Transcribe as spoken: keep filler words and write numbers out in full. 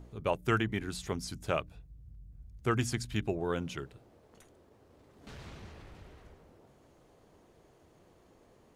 about thirty meters from Sutepp. thirty-six people were injured.